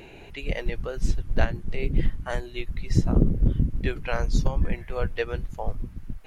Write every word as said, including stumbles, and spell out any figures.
He enables Dante and Lucia to transform into a demon form.